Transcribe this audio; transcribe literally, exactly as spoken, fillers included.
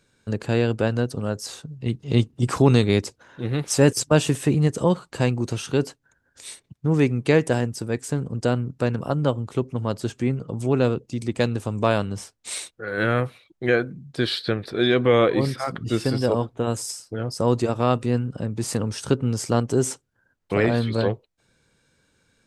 seine Karriere beendet und als I I Ikone geht. Mhm. Es wäre jetzt zum Beispiel für ihn jetzt auch kein guter Schritt, nur wegen Geld dahin zu wechseln und dann bei einem anderen Club nochmal zu spielen, obwohl er die Legende von Bayern ist. Ja, ja, das stimmt. Ja, aber ich Und sag, ich das ist finde auch, auch, dass ja. Saudi-Arabien ein bisschen umstrittenes Land ist, vor Echt? allem weil Wieso?